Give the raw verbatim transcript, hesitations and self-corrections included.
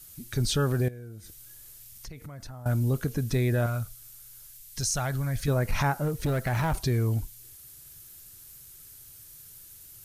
conservative, take my time, look at the data, decide when I feel like ha- feel like I have to.